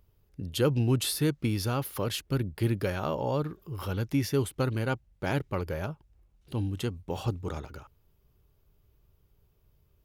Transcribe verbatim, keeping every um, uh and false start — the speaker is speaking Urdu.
جب مجھ سے پیزا فرش پر گر گیا اور غلطی سے اس پر میرا پیر پڑ گیا تو مجھے بہت برا لگا۔